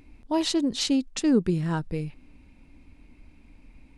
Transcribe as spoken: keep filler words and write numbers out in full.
Why shouldn't she too be happy?